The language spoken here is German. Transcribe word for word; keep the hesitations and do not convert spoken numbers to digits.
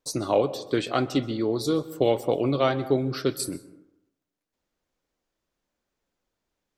Außenhaut durch Antibiose vor Verunreinigungen schützen.